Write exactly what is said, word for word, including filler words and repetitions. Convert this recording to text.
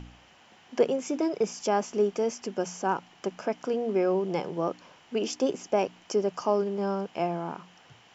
the incident is just latest to Basque the crackling rail network which dates back to the colonial era